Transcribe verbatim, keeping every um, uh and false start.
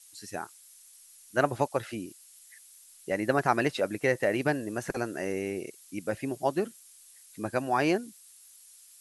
نُص ساعة، ده أنا بافكّر فيه، يعني ده ما اتعملتش قبل كده تقريبًا إن مثلًا آآ يبقى في محاضر في مكان معيّن